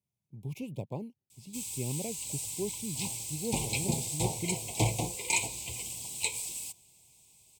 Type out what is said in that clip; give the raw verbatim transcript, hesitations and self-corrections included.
بہٕ چھس دپان ز یہ کیمرہ کتھ پٲٹھۍ چھ یہ چیز رنگہٕ مختلف